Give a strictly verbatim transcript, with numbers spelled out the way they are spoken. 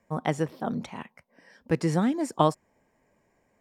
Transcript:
as a thumbtack, but design is also